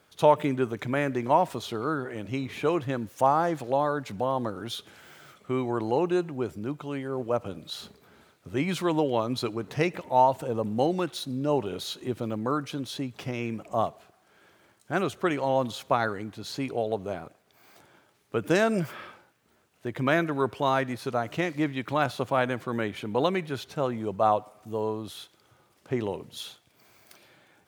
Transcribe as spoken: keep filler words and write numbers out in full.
talking to the commanding officer, and he showed him five large bombers who were loaded with nuclear weapons. These were the ones that would take off at a moment's notice if an emergency came up. And it was pretty awe-inspiring to see all of that. But then the commander replied, he said, I can't give you classified information, but let me just tell you about those payloads.